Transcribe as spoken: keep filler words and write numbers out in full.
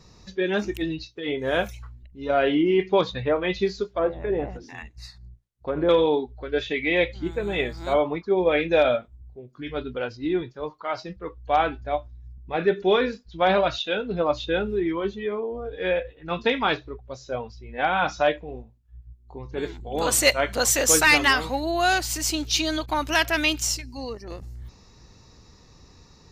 esperança que a gente tem, né? E aí, poxa, realmente isso faz diferença, assim. Quando eu, quando eu cheguei aqui uhum. também, eu estava muito ainda com o clima do Brasil, então eu ficava sempre preocupado e tal. Mas depois tu vai relaxando, relaxando, e hoje eu é, não tenho mais preocupação, assim, né? Ah, sai com, com o telefone. Você sai, você sai na rua se sentindo completamente seguro.